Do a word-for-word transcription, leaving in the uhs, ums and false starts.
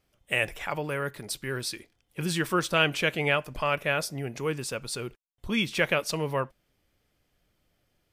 and Cavalera Conspiracy. If this is your first time checking out the podcast and you enjoyed this episode, please check out some of our